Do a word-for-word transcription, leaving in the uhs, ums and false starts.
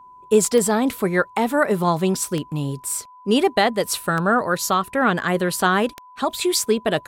is designed for your ever-evolving sleep needs. Need a bed that's firmer or softer on either side? Helps you sleep at a